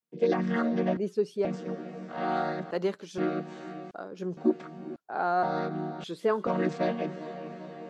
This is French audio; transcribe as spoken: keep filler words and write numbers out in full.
C'était la fin de la dissociation. Euh, c'est-à-dire que je, euh, je me coupe, euh, je sais encore le faire.